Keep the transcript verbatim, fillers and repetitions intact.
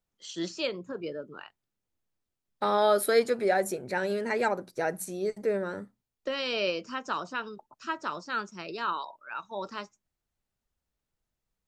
时限特别的短。哦，所以就比较紧张，因为他要的比较急，对吗？对，他早上他早上才要，然后他